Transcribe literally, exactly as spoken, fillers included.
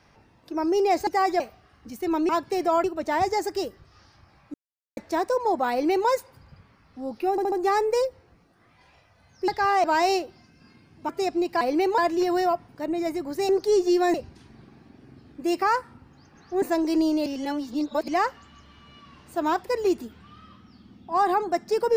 कि मम्मी ने ऐसा बचाया जाए जिससे मम्मी भागते दौड़ी को बचाया जा सके। बच्चा तो मोबाइल में मस्त, वो क्यों ध्यान दे। कहा है भाई बातें अपने मोबाइल में मार लिए हुए घर में जैसे घुसे इनकी जीवन देखा। उन संगिनी ने दिला समाप्त कर ली थी और हम बच्चे को भी